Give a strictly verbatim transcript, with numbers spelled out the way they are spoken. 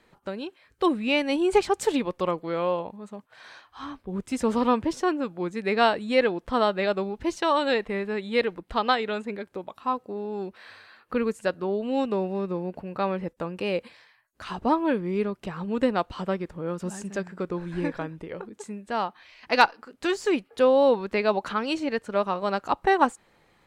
봤더니 또 위에는 흰색 셔츠를 입었더라고요. 그래서 아 뭐지 저 사람 패션은 뭐지? 내가 이해를 못하나? 내가 너무 패션에 대해서 이해를 못하나? 이런 생각도 막 하고 그리고 진짜 너무너무너무 공감을 했던 게 가방을 왜 이렇게 아무데나 바닥에 둬요? 저 맞아요. 진짜 그거 너무 이해가 안 돼요. 진짜 그러니까 둘 수 있죠. 내가 뭐 강의실에 들어가거나 카페 갔을